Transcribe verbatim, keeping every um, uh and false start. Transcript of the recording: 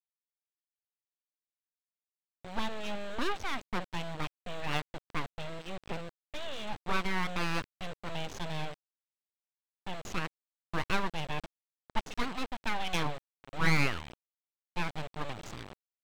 When you measure something like periodic testing, you can see whether or not inflammation is in check or elevated, but you don't necessarily know why there's inflammation.